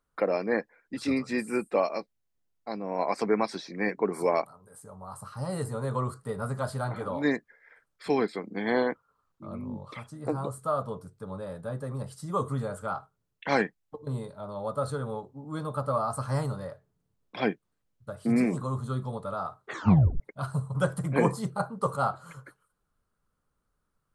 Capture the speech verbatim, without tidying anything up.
からね、一そうで日ずっす。とあ、あの、遊べますしね、ゴルフそうは。なんですよ。もう朝早いですよね、ゴルフって。なぜか知らんけど。ね、そうですよね。うん、あの、はちじはんスタートって言ってもね、だいたいみんなしちじ頃来るじゃないですか。はい、特に、あの、私よりも上の方は朝早いので、はい、だしちじにうん、ゴルフ場行こう思ったら、あの、だいたいはい。ごじはんとか、